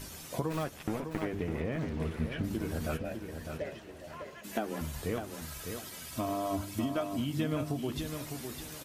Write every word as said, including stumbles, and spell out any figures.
코로나 지원에 대해 좀 준비를 해달라고 하는데요. 어, 민주당 이재명 후보